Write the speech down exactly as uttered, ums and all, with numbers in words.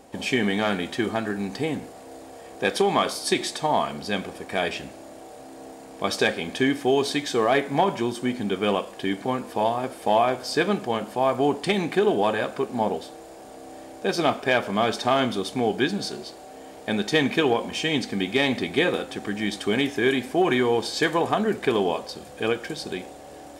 consuming only two hundred and ten. That's almost six times amplification. By stacking two, four, six or eight modules, we can develop two point five, five, seven point five or ten kilowatt output models. That's enough power for most homes or small businesses, and the ten kilowatt machines can be ganged together to produce twenty, thirty, forty or several hundred kilowatts of electricity